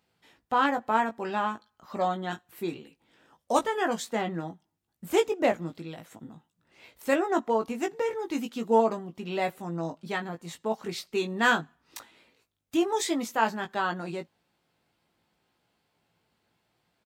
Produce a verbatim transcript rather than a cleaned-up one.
πάρα πάρα πολλά χρόνια φίλοι. Όταν αρρωσταίνω, δεν την παίρνω τηλέφωνο. Θέλω να πω ότι δεν παίρνω τη δικηγόρο μου τηλέφωνο για να της πω «Χριστίνα, τι μου συνιστάς να κάνω, γιατί